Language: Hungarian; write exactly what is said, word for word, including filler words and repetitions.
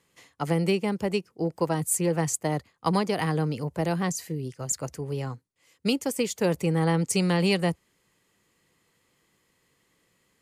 A vendégem pedig Ókovács Szilveszter, a Magyar Állami Operaház főigazgatója. Mítosz és történelem címmel hirdet